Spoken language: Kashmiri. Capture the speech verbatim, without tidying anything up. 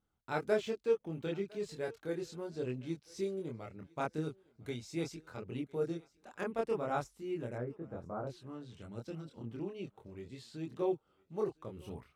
ارداہ شیتھ تہٕ کنتٲجی کِس رٮ۪تہٕ کٲلِس منٛز رنجیت سنگھ نہِ مرنہٕ پتہٕ گٔیہِ سیٲسی کھلبلی پٲدٕ، تہٕ اَمہِ پتہٕ وراثتی لڑایہِ تہٕ دربارس منٛز جمٲژن ہٕنٛز أنٛدروٗنی خونریزی سۭتۍ گوٚو مُلک کمزور۔